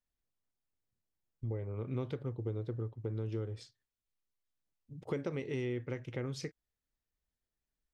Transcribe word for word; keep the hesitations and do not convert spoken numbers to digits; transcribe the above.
Bueno, no, no te preocupes, no te preocupes, no llores. Cuéntame, eh, ¿practicaron sexo?